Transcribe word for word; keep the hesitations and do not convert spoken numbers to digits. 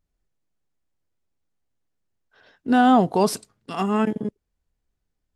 Não, com... cer- Ai,